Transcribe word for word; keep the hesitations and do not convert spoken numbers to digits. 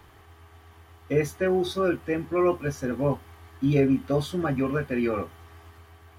Este uso del templo lo preservó y evitó su mayor deterioro.